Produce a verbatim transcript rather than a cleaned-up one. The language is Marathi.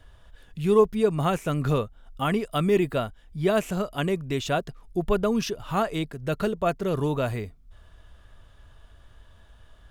युरोपीय महासंघ आणि अमेरिका यासह अनेक देशात उपदंश हा एक दखलपात्र रोग आहे.